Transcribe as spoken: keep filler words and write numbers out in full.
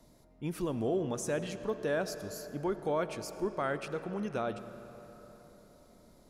inflamou uma série de protestos e boicotes por parte da comunidade.